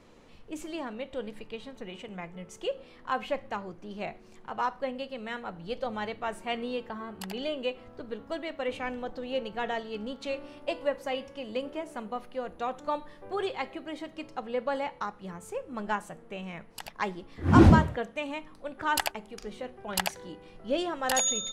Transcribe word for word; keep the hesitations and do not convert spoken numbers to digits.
इसलिए हमें tonification solution magnets की आवश्यकता होती है। अब आप कहेंगे कि मैम अब ये तो हमारे पास है नहीं, ये कहाँ मिलेंगे? तो बिल्कुल भी परेशान मत होइए, निगाह डालिए नीचे एक वेबसाइट की लिंक है संभव क्योर डॉट कॉम, पूरी एक्यूप्रेशर किट अवेलेबल है, आप यहाँ से मंगा सकते हैं। आइए अब बात करते हैं उन खास एक्यूप्रेशर पॉइंट्स की। यही हमारा ट्रीट